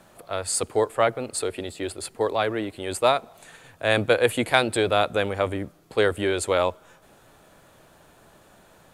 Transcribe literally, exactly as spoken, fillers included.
a support fragment. So if you need to use the support library, you can use that. Um, but if you can't do that, then we have a player view as well.